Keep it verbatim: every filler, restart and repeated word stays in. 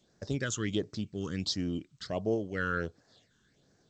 I think that's where you get people into trouble, where